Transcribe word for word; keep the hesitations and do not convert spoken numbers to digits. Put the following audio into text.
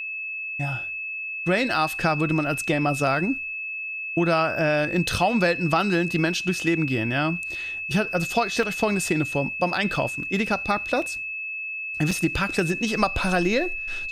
ja, Brain A F K, würde man als Gamer sagen. Oder äh, in Traumwelten wandelnd die Menschen durchs Leben gehen, ja. Ich hatte, also vor, stellt euch folgende Szene vor, beim Einkaufen. Edeka Parkplatz. Ihr wisst, die Parkplätze sind nicht immer parallel,